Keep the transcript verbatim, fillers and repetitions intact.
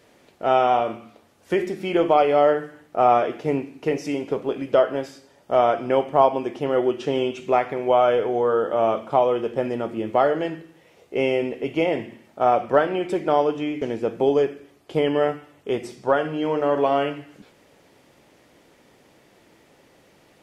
Um, fifty feet of I R, uh, it can, can see in completely darkness. Uh, no problem, the camera will change black and white or uh, color depending on the environment. And again, uh, brand new technology, and it's a bullet camera. It's brand new in our line.